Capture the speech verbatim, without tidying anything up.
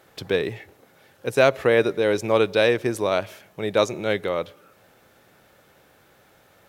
to be. It's our prayer that there is not a day of his life when he doesn't know God.